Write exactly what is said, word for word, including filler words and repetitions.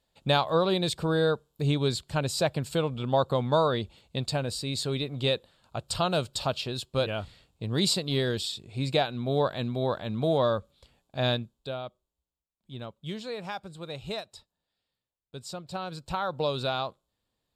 Now, early in his career, he was kind of second fiddle to DeMarco Murray in Tennessee, so he didn't get a ton of touches. But yeah. in recent years, he's gotten more and more and more. And, uh, you know, usually it happens with a hit, but sometimes a tire blows out.